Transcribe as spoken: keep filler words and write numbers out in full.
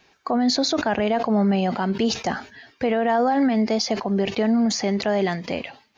Comenzó su carrera como mediocampista, pero gradualmente se convirtió en un centrodelantero.